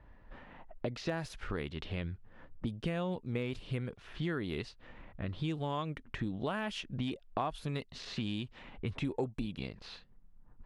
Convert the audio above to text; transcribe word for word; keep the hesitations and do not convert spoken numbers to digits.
exasperated him. The gale made him furious, and he longed to lash the obstinate sea into obedience.